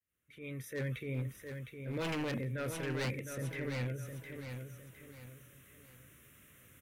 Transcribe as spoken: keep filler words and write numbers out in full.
nineteen seventeen, the monument is now celebrating its centennial.